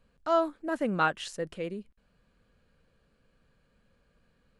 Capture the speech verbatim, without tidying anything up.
"Oh, nothing much," said Katy.